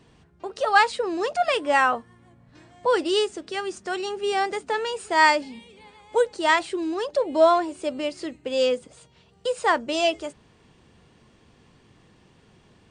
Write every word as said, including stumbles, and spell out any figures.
o que eu acho muito legal. Por isso que eu estou lhe enviando esta mensagem, porque acho muito bom receber surpresas e saber que as